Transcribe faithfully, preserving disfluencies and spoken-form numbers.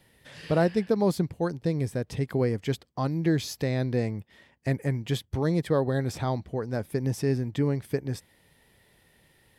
But I think the most important thing is that takeaway of just understanding and, and just bring it to our awareness how important that fitness is and doing fitness.